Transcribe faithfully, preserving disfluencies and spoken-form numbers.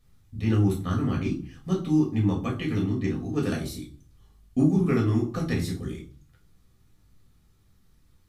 ದಿನವೂ ಸ್ನಾನ ಮಾಡಿ ಮತ್ತು ನಿಮ್ಮ ಬಟ್ಟೆಗಳನ್ನು ದಿನವೂ ಬದಲಾಯಿಸಿ. ಉಗುರುಗಳನ್ನು ಕತ್ತರಿಸಿಕೊಳ್ಳಿ.